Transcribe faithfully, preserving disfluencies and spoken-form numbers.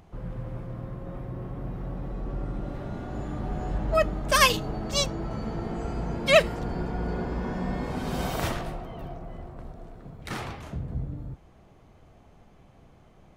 我在你你。